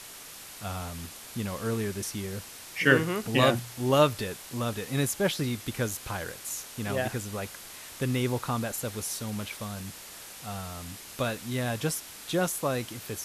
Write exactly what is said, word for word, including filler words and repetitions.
um, you know, earlier this year. Sure. Mm-hmm. Loved, yeah. loved it. Loved it. And especially because pirates, you know, yeah. because of like the naval combat stuff was so much fun. Um, but yeah, just, just like if it's